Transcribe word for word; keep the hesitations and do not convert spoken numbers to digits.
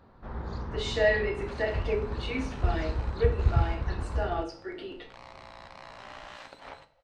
The show is executive produced by, written by, and stars Brigitte